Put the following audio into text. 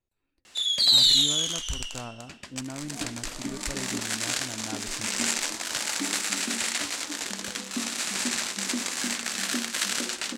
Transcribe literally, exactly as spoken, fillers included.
Arriba de la portada, una ventana sirve para iluminar la nave central.